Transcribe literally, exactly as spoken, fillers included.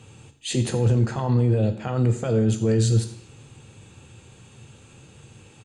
She told him calmly that a pound of feathers weighs the